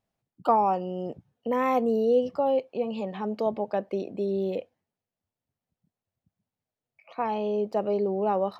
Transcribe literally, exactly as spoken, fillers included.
ก่อนหน้านี้ก็ยังเห็นทำตัวปกติดี ใครจะไปรู้ล่ะว่า ข